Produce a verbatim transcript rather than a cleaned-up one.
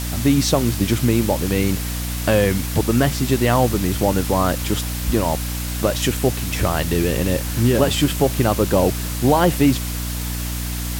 these songs, they just mean what they mean. Um, but the message of the album is one of like, just, you know, let's just fucking try and do it, innit? Yeah. Let's just fucking have a go. Life is